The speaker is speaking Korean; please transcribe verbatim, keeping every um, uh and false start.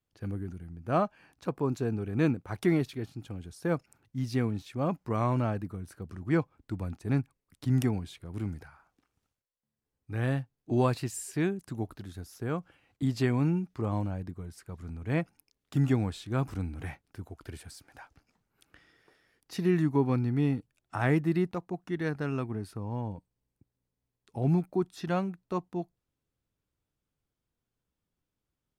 제목의 노래입니다. 첫 번째 노래는 박경혜 씨가 신청하셨어요. 이재훈 씨와 브라운 아이드 걸스가 부르고요. 두 번째는 김경호 씨가 부릅니다. 네, 오아시스 두 곡 들으셨어요. 이재훈, 브라운 아이드 걸스가 부른 노래, 김경호 씨가 부른 노래 두 곡 들으셨습니다. 칠일육오 번님이 아이들이 떡볶이를 해달라고 그래서 어묵꼬치랑 떡볶이